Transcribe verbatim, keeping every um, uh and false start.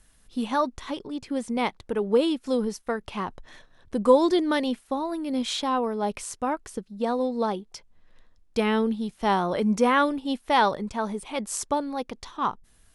He held tightly to his net, but away flew his fur cap, the golden money falling in a shower like sparks of yellow light. Down he fell, and down he fell, until his head spun like a top.